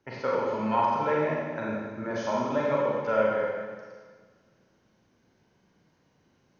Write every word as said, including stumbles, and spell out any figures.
Berichten over martelingen en mishandelingen opduiken.